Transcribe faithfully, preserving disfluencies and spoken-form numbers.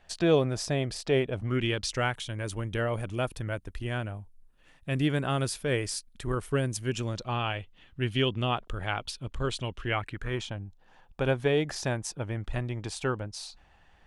still in the same state of moody abstraction as when Darrow had left him at the piano, and even Anna's face, to her friend's vigilant eye, revealed not, perhaps, a personal preoccupation, but a vague sense of impending disturbance.